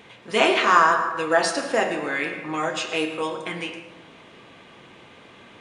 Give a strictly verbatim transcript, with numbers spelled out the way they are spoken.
They have the rest of February, March, April, and the